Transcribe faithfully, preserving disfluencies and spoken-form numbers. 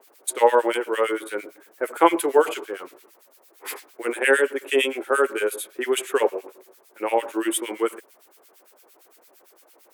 star when it rose, and have come to worship him. When Herod the king heard this, he was troubled, and all Jerusalem with him.